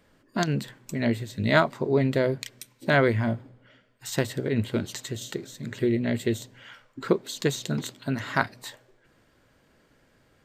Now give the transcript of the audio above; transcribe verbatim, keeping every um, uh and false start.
And we notice in the output window, there we have a set of influence statistics, including, notice, Cook's distance and hat.